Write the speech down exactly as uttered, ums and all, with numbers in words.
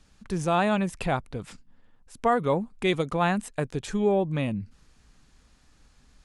His eye on his captive. Spargo gave a glance at the two old men.